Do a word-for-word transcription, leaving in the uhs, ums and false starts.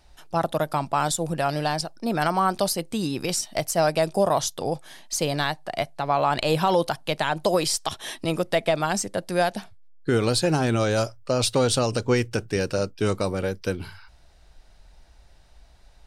Parturi-kampaajan suhde on yleensä nimenomaan tosi tiivis, että se oikein korostuu siinä, että, että tavallaan ei haluta ketään toista niin kuin tekemään sitä työtä. Kyllä se näin on, ja taas toisaalta kun itse tietää työkavereiden